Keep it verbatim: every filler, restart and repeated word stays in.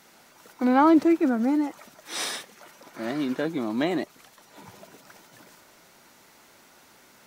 And it only took him a minute. It only took him a minute.